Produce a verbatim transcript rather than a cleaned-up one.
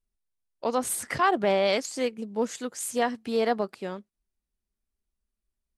O da sıkar be. Sürekli boşluk siyah bir yere bakıyorsun.